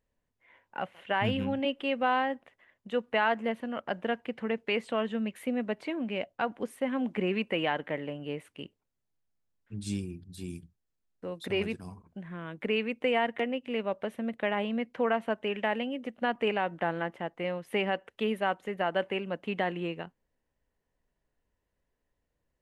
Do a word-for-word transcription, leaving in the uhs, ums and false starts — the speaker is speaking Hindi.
अब फ्राई हम्म। होने के बाद जो प्याज लहसुन और अदरक के थोड़े पेस्ट और जो मिक्सी में बचे होंगे, अब उससे हम ग्रेवी तैयार कर लेंगे इसकी। जी जी, तो ग्रेवी, समझ रहा हूँ। हाँ, ग्रेवी तैयार करने के लिए वापस हमें कढ़ाई में थोड़ा सा तेल डालेंगे, जितना तेल आप डालना चाहते हो, सेहत के हिसाब से ज्यादा तेल मत ही डालिएगा।